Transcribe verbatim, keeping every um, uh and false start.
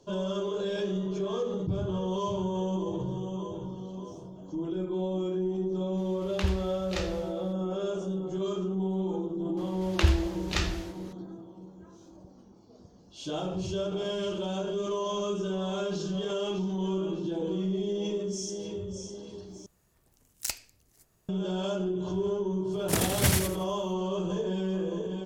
ای جان پناه کوله باری دارم از جرم و گناه شب شب قدر راز اشیم مرجلیست در کوفه